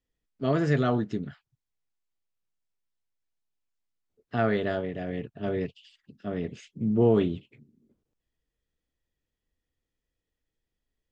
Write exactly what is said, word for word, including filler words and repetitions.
Vamos a hacer la última. A ver, a ver, a ver, a ver, a ver. Voy.